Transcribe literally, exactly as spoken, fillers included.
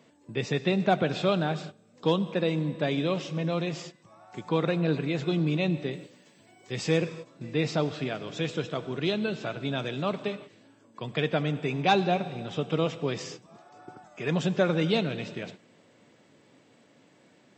de setenta personas con treinta y dos menores que corren el riesgo inminente de ser desahuciados. Esto está ocurriendo en Sardina del Norte, concretamente en Gáldar, y nosotros pues queremos entrar de lleno en este aspecto.